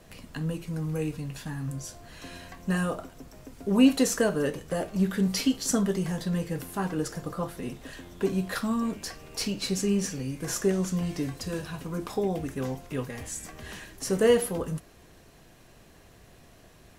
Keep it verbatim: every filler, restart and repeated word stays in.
and making them raving fans. Now, we've discovered that you can teach somebody how to make a fabulous cup of coffee, but you can't teach as easily the skills needed to have a rapport with your, your guests. So therefore,